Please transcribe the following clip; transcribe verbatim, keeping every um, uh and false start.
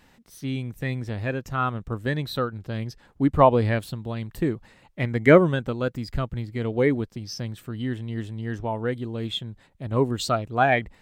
seeing things ahead of time and preventing certain things, we probably have some blame too. And the government that let these companies get away with these things for years and years and years while regulation and oversight lagged,